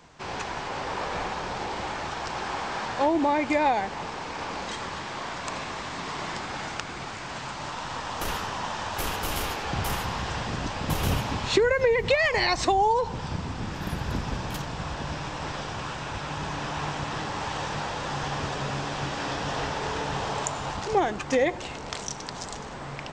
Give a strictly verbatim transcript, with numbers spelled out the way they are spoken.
Oh my god. Shoot at me again, asshole! Come on, dick.